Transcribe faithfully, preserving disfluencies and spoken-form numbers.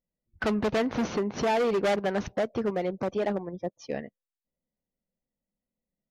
Competenze essenziali riguardano aspetti come l'empatia e la comunicazione.